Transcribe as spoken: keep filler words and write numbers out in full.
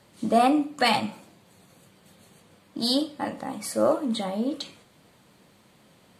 then pen, E आता है, so write